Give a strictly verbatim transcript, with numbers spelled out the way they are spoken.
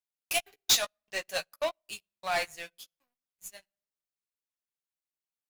can be shown that a co-equalizer Q is an